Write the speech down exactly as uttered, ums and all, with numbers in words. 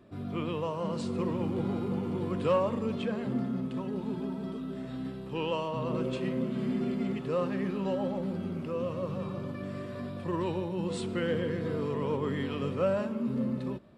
L'astro d'argento placida e l'onda, prospero il vento.